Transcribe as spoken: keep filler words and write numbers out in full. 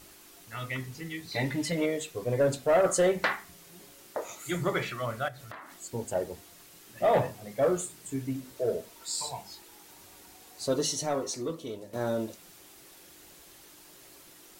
Now game continues. Game continues. We're going to go into priority. You're rubbish at rolling dice. Small table. Oh, and it goes to the orcs. Oh. So this is how it's looking, and